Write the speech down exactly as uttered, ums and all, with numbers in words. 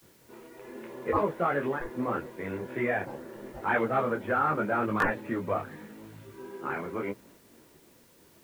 It all started last month in Seattle. I was out of the job and down to my last few bucks. I was looking...